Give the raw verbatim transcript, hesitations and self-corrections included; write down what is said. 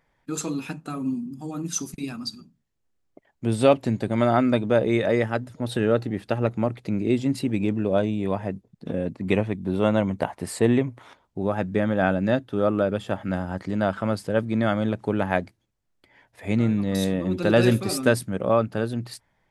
يوصل لحتة هو نفسه فيها مثلا. بالظبط. انت كمان عندك بقى ايه، اي حد في مصر دلوقتي بيفتح لك ماركتنج ايجنسي، بيجيب له اي واحد جرافيك ديزاينر من تحت السلم، وواحد بيعمل اعلانات، ويلا يا باشا احنا هات لنا خمس تلاف جنيه وعامل لك كل حاجة. في حين ان ايوه بس آه، هو ده انت اللي داير لازم فعلا. تستثمر اه انت لازم